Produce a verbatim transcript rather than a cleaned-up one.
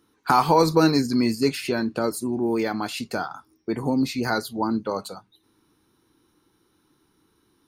Her husband is the musician Tatsuro Yamashita, with whom she has one daughter.